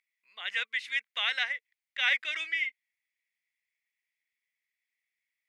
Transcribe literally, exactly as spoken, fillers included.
माझ्या पिशवीत पाल आहे, काय करू मी?